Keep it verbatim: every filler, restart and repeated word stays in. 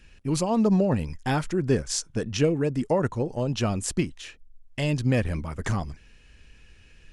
It was on the morning after this that Joe read the article on John's speech and met him by the common.